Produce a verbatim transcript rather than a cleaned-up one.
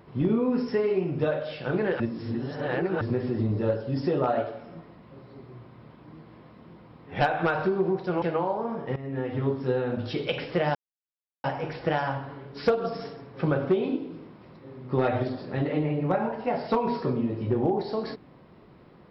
You say in Dutch, I'm gonna send a message in Dutch. You say like, hij heeft mij toegevoegd aan ons kanaal en uh, je wilt uh, een beetje extra, extra subs voor mijn theme. Cool, like just, en, en, en waar maakt je? Songs community, de WoW songs.